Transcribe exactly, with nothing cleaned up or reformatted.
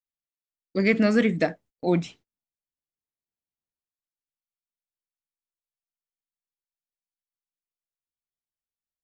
وجهة نظري في ده، قولي.